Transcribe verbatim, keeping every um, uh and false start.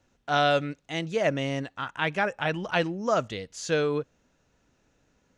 Um, and yeah, man, I, I got it. I, I loved it. So